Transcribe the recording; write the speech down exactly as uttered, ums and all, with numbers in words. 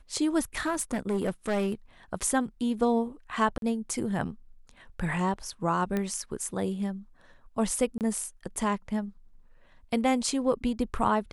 She was constantly afraid of some evil happening to him. Perhaps robbers would slay him, or sickness attack him, and then she would be deprived